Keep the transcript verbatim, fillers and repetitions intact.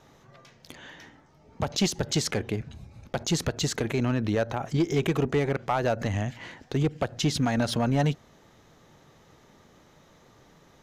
पच्चीस पच्चीस करके पच्चीस पच्चीस करके इन्होंने दिया था। ये एक एक रुपये अगर पा जाते हैं तो ये पच्चीस माइनस वन यानी